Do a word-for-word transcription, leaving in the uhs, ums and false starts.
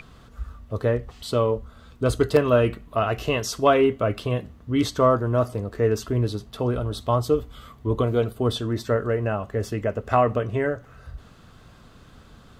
Okay, so let's pretend like uh, I can't swipe, I can't restart or nothing. Okay, the screen is just totally unresponsive. We're going to go ahead and force a restart right now. Okay, so you got the power button here.